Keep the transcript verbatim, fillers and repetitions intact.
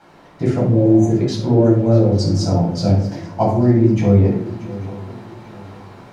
different ways of exploring worlds and so on. So I've really enjoyed it.